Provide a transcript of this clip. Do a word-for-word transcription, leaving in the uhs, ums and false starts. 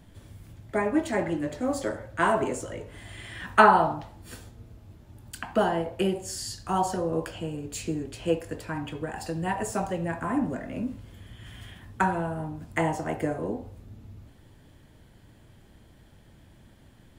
by which I mean the toaster, obviously. Um, but it's also okay to take the time to rest. And that is something that I'm learning um, as I go.